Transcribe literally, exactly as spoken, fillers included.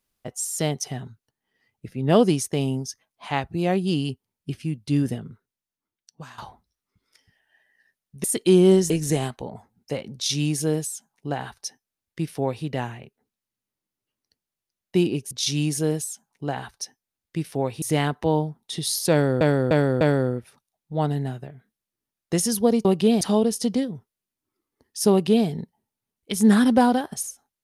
that sent him. If you know these things, happy are ye if you do them. Wow. This is the example that Jesus left before he died. The ex- Jesus left before he example to serve, serve one another. This is what he again told us to do. So again, it's not about us.